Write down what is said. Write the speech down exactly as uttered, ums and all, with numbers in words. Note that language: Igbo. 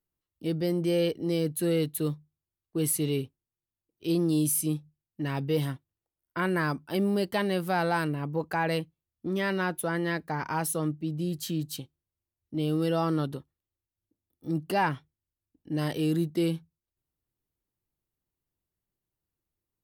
ebe ndị na-eto eto kwesịrị ịnya isi na be ha. A na emume Carnival a na-abụkarị ihe a na-atụ anya ka asọmpi dị iche iche na-enwere ọnọdụ. Nke a na-erite